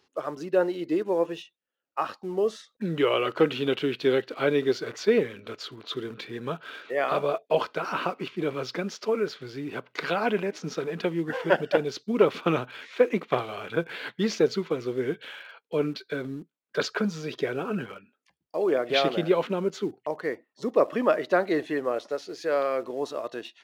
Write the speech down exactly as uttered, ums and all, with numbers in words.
Haben Sie da 'ne Idee, worauf ich achten muss? Ja, da könnte ich Ihnen natürlich direkt einiges erzählen dazu zu dem Thema. Ja. Aber auch da habe ich wieder was ganz Tolles für Sie. Ich habe grade letztens ein Interview geführt mit Dennis Buder von der Pfennigparade, wie es der Zufall so will. Und, ähm, das können Sie sich gerne anhören. Oh ja, Ich schicke Ihnen gerne. die Aufnahme zu. Okay, super, prima. Ich danke Ihnen vielmals. Das ist ja großartig.